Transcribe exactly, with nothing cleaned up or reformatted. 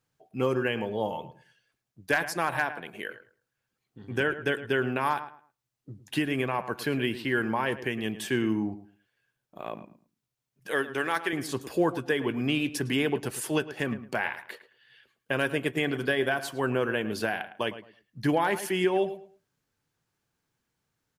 Notre Dame along. That's not happening here. Mm-hmm. They're they're they're not getting an opportunity here, in my opinion, to um, or they're not getting support that they would need to be able to flip him back. And I think at the end of the day, that's where Notre Dame is at. Like, do I feel